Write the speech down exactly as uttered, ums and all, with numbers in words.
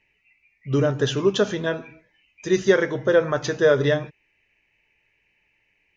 Durante su lucha final, Tricia recupera el machete de Adrián